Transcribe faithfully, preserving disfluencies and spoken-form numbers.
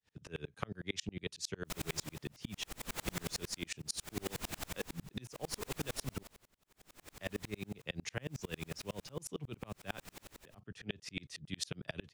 the congregation you get to serve, the ways you get to teach in your association school. Uh, it's also opened up some doors, editing and translating as well. Tell us a little bit about that, the opportunity to do some editing